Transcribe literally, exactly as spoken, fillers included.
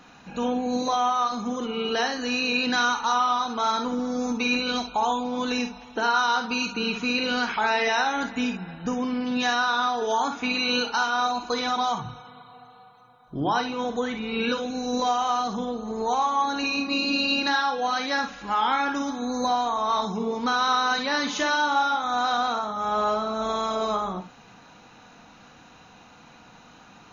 الله الذين آمنوا بالقول الثابت في الحياة الدنيا وفي الآخرة ويضل الله الظالمين ويفعل الله ما يشاء